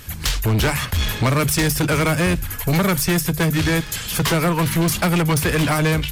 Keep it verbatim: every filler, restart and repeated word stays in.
ونجح مرة بسياسة الإغراءات ومرة بسياسة التهديدات في التغلغل في وسط أغلب وسائل الإعلام